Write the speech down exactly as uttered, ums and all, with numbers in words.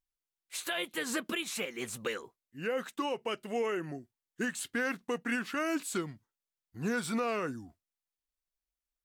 Что это за пришелец был? Я кто, по-твоему? Эксперт по пришельцам? Не знаю.